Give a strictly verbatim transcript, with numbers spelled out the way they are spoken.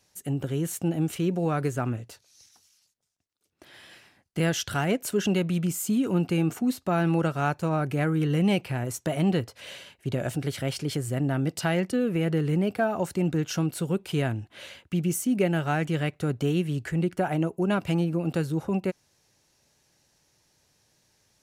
in Dresden im Februar gesammelt. Der Streit zwischen der B B C und dem Fußballmoderator Gary Lineker ist beendet. Wie der öffentlich-rechtliche Sender mitteilte, werde Lineker auf den Bildschirm zurückkehren. B B C-Generaldirektor Davey kündigte eine unabhängige Untersuchung der